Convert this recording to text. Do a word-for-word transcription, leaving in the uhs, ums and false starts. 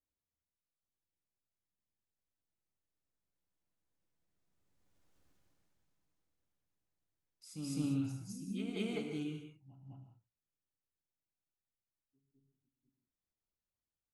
Sim, sim. E, e, e